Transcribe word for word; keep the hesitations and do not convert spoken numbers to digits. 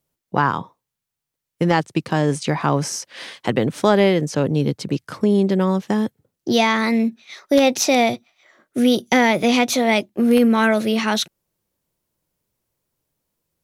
Wow. And that's because your house had been flooded and so it needed to be cleaned and all of that? Yeah, and we had to, re, uh, they had to like remodel the house.